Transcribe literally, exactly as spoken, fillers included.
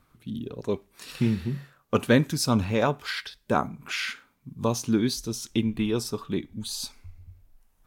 oder? Mhm. Und wenn du so an Herbst denkst, was löst das in dir so ein bisschen aus?